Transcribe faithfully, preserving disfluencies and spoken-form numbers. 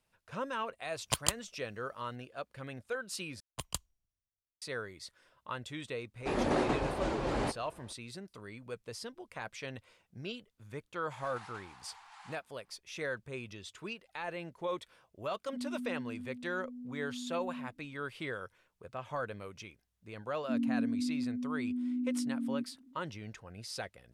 come out as transgender on the upcoming third season series. On Tuesday, Paige tweeted a photo of himself from season three with the simple caption, "Meet Victor Hargreaves." Netflix shared Paige's tweet, adding, quote, "Welcome to the family, Victor. We're so happy you're here," with a heart emoji. The Umbrella Academy Season three hits Netflix on June twenty-second.